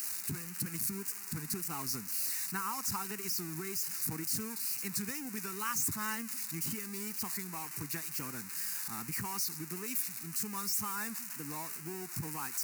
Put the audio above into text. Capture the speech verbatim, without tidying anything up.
twenty-two thousand. Now our target is to raise forty-two, and today will be the last time you hear me talking about Project Jordan, uh, because we believe in two months' time the Lord will provide.